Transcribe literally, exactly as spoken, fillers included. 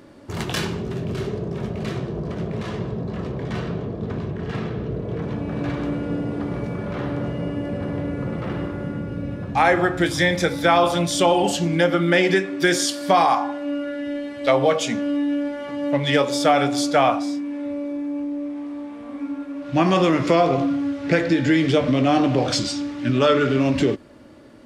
I represent a thousand souls who never made it this far. They're watching from the other side of the stars. My mother and father packed their dreams up in banana boxes and loaded it onto a